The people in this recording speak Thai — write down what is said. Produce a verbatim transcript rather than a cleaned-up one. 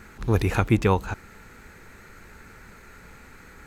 สวัสดีครับพี่โจ๊กครับ